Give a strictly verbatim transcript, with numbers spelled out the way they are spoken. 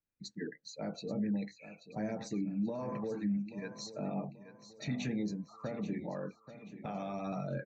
experience. Absolutely. I mean, like, I absolutely loved working with kids. Uh, teaching is incredibly hard. Uh,